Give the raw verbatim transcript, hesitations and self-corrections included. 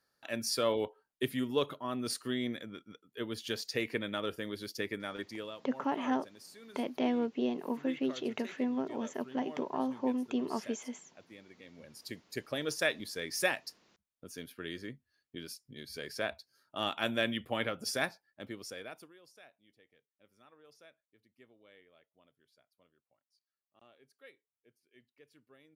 And so if you look on the screen, it was just taken, another thing was just taken, now they deal out the more court held as as that there will be an overreach if the framework was applied to all home team officers. At the end of the game wins. To, to claim a set, you say set. That seems pretty easy. You just you say set. Uh, and then you point out the set, and people say, that's a real set, and you take it. And if it's not a real set, you have to give away like one of your sets, one of your points. Uh, it's great. It's, it gets your brain